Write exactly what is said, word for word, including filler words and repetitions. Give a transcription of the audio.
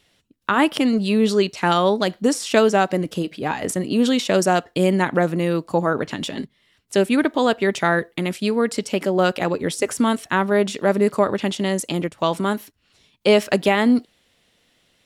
I can usually tell, like this shows up in the K P Is and it usually shows up in that revenue cohort retention. So if you were to pull up your chart and if you were to take a look at what your six month average revenue cohort retention is and your twelve month, if again,